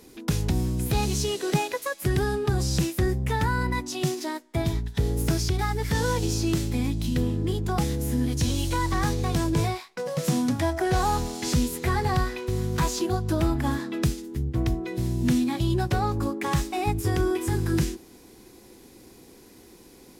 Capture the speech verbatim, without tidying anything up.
整理しぐれが包む静かな神社ってそう知らぬふりして君とすれ違ったよね。通学路静かな足音が未来のどこかへ続く。